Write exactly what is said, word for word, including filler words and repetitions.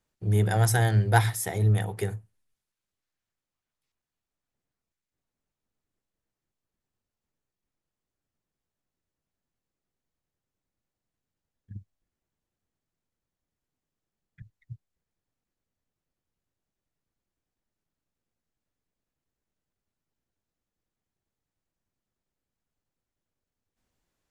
بيبقى مثلا بحث علمي او كده.